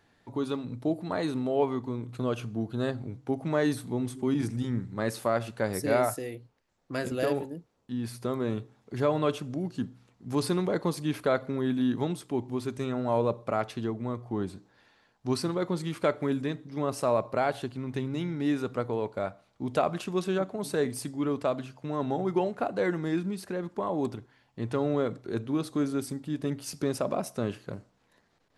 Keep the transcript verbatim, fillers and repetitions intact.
Uma coisa um pouco mais móvel que o que o notebook, né? Um pouco mais, vamos supor, slim, mais fácil de Sei, carregar. sei. Mais leve, Então, né? isso também. Já o notebook, você não vai conseguir ficar com ele. Vamos supor que você tenha uma aula prática de alguma coisa. Você não vai conseguir ficar com ele dentro de uma sala prática que não tem nem mesa para colocar. O tablet você já consegue, segura o tablet com uma mão, igual um caderno mesmo, e escreve com a outra. Então, é, é duas coisas assim que tem que se pensar bastante, cara.